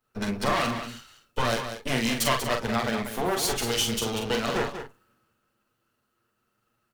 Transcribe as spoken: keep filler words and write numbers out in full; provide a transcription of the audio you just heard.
and then done. But, you know, you talked about the Nottingham Forest situation a little bit. Other